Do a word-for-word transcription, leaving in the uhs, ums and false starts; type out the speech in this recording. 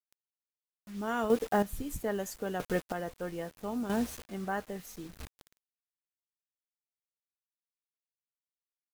Maud asiste a la escuela preparatoria Thomas en Battersea.